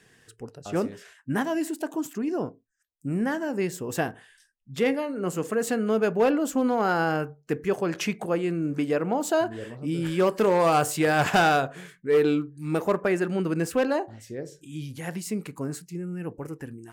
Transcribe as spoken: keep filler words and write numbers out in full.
exportación. Nada de eso está construido. Nada de eso. O sea, llegan, nos ofrecen nueve vuelos, uno a Tepiojo el Chico ahí en Villahermosa, Villahermosa y otro hacia el mejor país del mundo, Venezuela. Así es. Y ya dicen que con eso tienen un aeropuerto terminal.